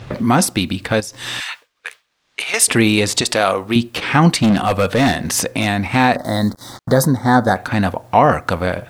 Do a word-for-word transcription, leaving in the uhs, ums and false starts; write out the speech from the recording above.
It must be, because history is just a recounting of events and ha- and doesn't have that kind of arc of a